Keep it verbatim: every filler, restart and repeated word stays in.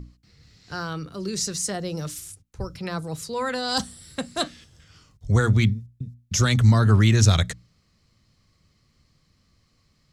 um, elusive setting of Port Canaveral, Florida. Where we drank margaritas out of